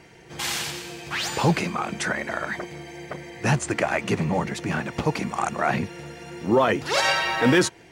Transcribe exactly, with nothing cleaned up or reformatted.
Pokemon trainer? That's the guy giving orders behind a Pokemon, right? Right. And this